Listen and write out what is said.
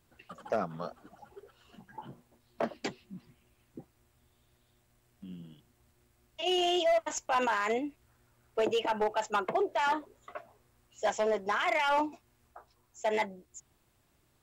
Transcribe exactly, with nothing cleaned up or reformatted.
Tama. Hmm. Eh, oras pa man, pwede ka bukas magpunta sa sunod na araw, sa nad